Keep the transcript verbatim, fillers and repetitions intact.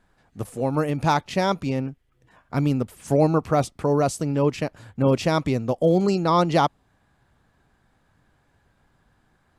The former Impact champion, I mean the former Pro Wrestling Noah, cha Noah champion, the only non-Japanese